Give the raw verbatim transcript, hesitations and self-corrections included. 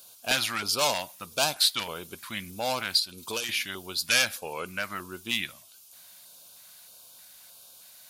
As a result, the backstory between Mortis and Glacier was therefore never revealed.